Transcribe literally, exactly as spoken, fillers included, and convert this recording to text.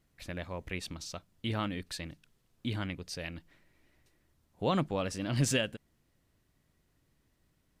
se lehoo Prismassa ihan yksin. Ihan niinku sen huonopuolisin oli se, että